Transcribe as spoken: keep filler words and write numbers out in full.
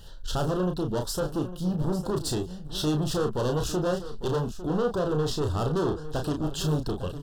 সাধারণত বক্সারকে কি ভুল করছে সে বিষয়ে পরামর্শ দেয় এবং কোনো কারণে সে হারলেও তাকে উৎসাহিত করে।